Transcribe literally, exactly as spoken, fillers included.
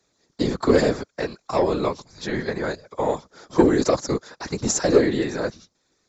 if you could have an hour long conversation with anyone, or who would you talk to? I think decided already this one.